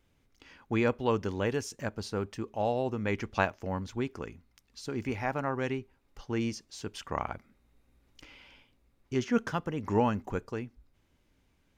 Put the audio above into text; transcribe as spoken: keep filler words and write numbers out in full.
We upload the latest episode to all the major platforms weekly, so if you haven't already, please subscribe. Is your company growing quickly?